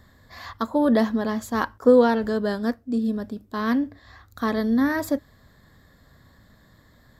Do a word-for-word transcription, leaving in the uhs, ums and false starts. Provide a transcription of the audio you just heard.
Aku udah merasa keluarga banget di Himatipan karena set